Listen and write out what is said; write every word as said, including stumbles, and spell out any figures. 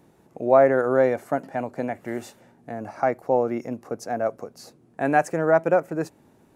a wider array of front panel connectors, and high quality inputs and outputs. And that's going to wrap it up for this